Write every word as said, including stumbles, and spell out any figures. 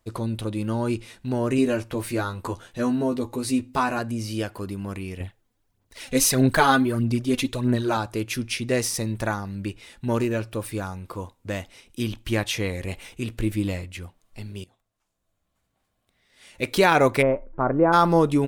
e contro di noi, morire al tuo fianco è un modo così paradisiaco di morire. E se un camion di dieci tonnellate ci uccidesse entrambi, morire al tuo fianco, beh, il piacere, il privilegio è mio. È chiaro che parliamo di un